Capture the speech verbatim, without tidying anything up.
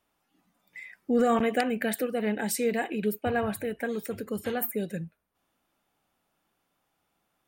Uda honetan ikasturtearen hasiera hiruzpalau asteetan luzatuko zela zioten.